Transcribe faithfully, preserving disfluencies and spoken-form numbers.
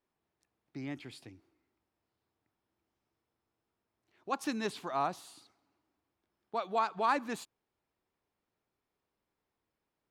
Be interesting. What's in this for us? Why, why, why this